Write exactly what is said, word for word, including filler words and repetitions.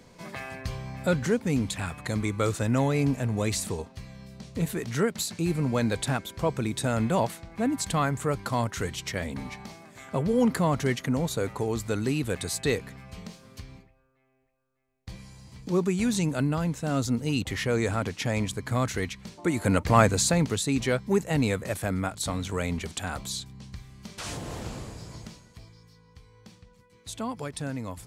A dripping tap can be both annoying and wasteful. If it drips even when the tap's properly turned off, then it's time for a cartridge change. A worn cartridge can also cause the lever to stick. We'll be using a nine thousand E to show you how to change the cartridge, but you can apply the same procedure with any of F M Matson's range of taps. Start by turning off